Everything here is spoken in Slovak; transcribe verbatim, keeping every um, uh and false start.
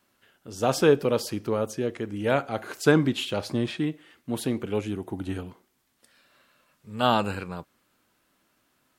Zase je to raz situácia, kedy ja, ak chcem byť šťastnejší, musím priložiť ruku k dielu. Nádherná.